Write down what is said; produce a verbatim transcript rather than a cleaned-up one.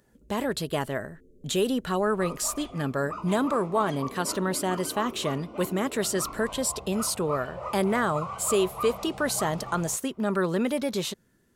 better together. J D Power ranks Sleep Number number one in customer satisfaction with mattresses purchased in-store. And now, save fifty percent on the Sleep Number limited edition.